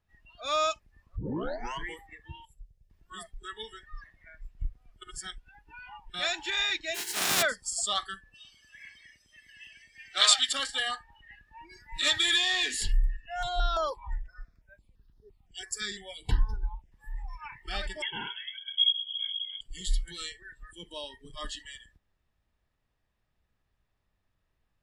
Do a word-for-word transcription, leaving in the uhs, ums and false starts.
Uh. They're moving. Genji, get in there! Soccer. That should be touchdown. And it is! No! I tell you what. Back in the used to play football with Archie Manning.